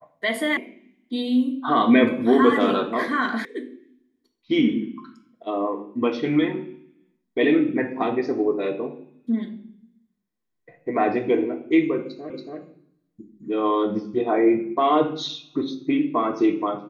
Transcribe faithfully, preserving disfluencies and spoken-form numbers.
वैसा है कि हाँ, मैं वो बता रहा था हाँ कि बचपन में पहले मैं मैं था कैसे वो बता देता हूँ। इमेजिन कर लेना एक बच्चा बच्चा, अ, जिसकी हाइट पाँच कुछ थी, पाँच एक पाँच